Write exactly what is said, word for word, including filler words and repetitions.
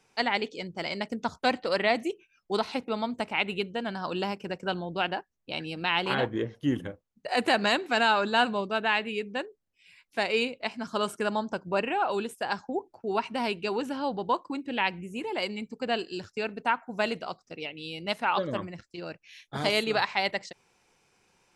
قال عليك انت، لانك انت اخترت اوريدي وضحيت بمامتك عادي جدا. انا هقول لها كده كده الموضوع ده، يعني ما علينا. عادي احكي لها. تمام، فانا هقول لها الموضوع ده عادي جدا. فايه احنا خلاص كده مامتك بره، او لسه اخوك وواحده هيتجوزها وباباك، وانتوا اللي على الجزيره، لان انتوا كده الاختيار بتاعكم فاليد اكتر، يعني نافع اكتر تمام. من اختيار. تخيلي هسا بقى حياتك شكل.